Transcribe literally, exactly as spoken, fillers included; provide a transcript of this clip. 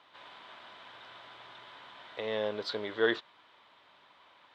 and it's going to be very